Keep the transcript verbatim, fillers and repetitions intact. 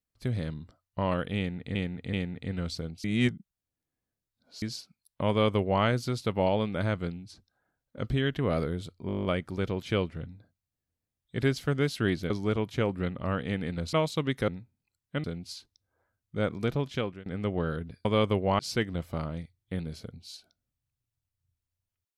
to him are in, in, in innocence. Although the wisest of all in the heavens appear to others like little children. It is for this reason as little children are in innocence, also because innocence, that little children in the word, although the wise signify innocence.